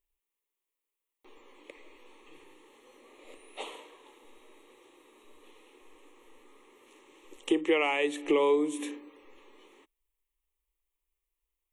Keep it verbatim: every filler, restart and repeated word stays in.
Keep your eyes closed.